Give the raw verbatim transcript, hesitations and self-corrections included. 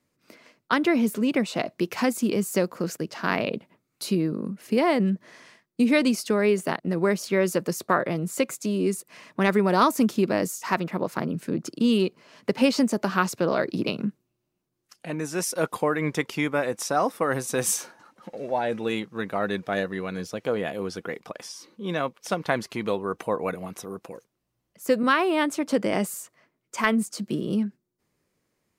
Under his leadership, because he is so closely tied to Fienne, you hear these stories that in the worst years of the Spartan sixties, when everyone else in Cuba is having trouble finding food to eat, the patients at the hospital are eating. And is this according to Cuba itself, or is this widely regarded by everyone as like, oh yeah, it was a great place? You know, sometimes Cuba will report what it wants to report. So my answer to this tends to be